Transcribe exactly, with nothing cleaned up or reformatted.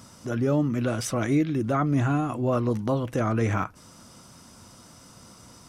اليوم إلى إسرائيل لدعمها وللضغط عليها.